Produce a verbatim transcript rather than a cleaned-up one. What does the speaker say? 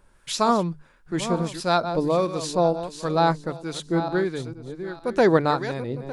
Some who should have sat below the salt for lack of this good breathing, but they were not many.